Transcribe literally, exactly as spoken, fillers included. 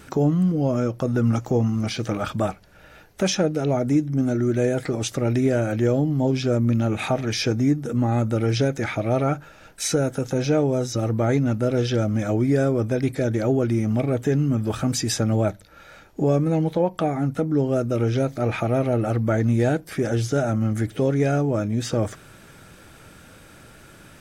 ويقدم لكم نشرة الأخبار. تشهد العديد من الولايات الأسترالية اليوم موجة من الحر الشديد مع درجات حرارة ستتجاوز أربعين درجة مئوية، وذلك لأول مرة منذ خمس سنوات. ومن المتوقع أن تبلغ درجات الحرارة الأربعينيات في أجزاء من فيكتوريا ونيو ساوث